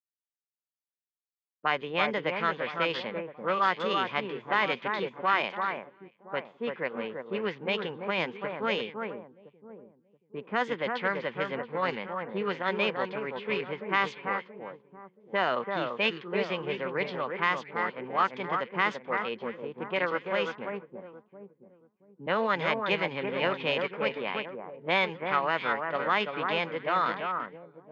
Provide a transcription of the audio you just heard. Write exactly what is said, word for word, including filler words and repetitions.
By the end of the conversation, Rolati had decided to keep quiet, but secretly he was making plans to flee. Because of the terms of his employment, he was unable to retrieve his passport. So, he faked losing his original passport and walked into the passport agency to get a replacement. No one had given him the okay to quit yet. Then, however, the light began to dawn.